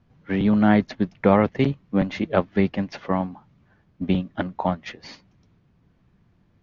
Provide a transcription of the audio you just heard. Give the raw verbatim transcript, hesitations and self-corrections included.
Reunites with Dorothy when she awakens from being unconscious.